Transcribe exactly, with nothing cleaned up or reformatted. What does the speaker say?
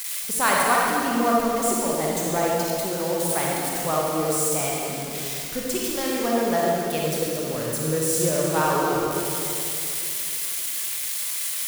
Besides, what can be more permissible than to write to an old friend of twelve years' standing, particularly when the letter begins with the words, Monsieur Raoul.